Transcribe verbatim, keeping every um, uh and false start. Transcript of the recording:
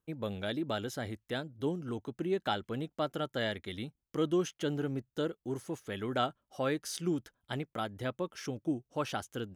बंगाली बालसाहित्यांत दोन लोकप्रिय काल्पनीक पात्रां तयार केलीं, प्रदोष चंद्र मित्तर उर्फ फेलुडा हो एक स्लूथ आनी प्राध्यापक शोंकू हो शास्त्रज्ञ.